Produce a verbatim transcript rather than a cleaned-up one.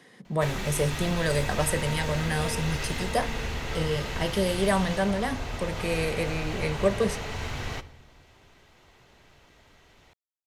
bueno, ese estímulo que capaz se tenía con una dosis más chiquita, eh, hay que ir aumentándola, porque el, el cuerpo es